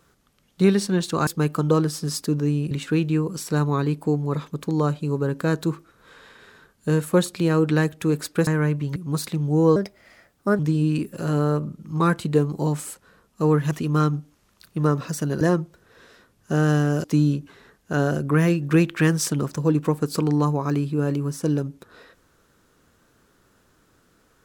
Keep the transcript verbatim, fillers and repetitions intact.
Dear listeners, to ask my condolences to the English Radio. Assalamu alaikum wa rahmatullahi wa barakatuh. Uh, firstly, I would like to express my being Muslim world on the uh, martyrdom of our Imam, Imam Hassan al-Alam, uh, the uh, great great grandson of the Holy Prophet sallallahu alaihi wasallam.